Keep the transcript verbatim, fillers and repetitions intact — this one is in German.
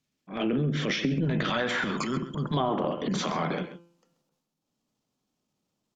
allem verschiedene Greifvögel und Marder in Frage.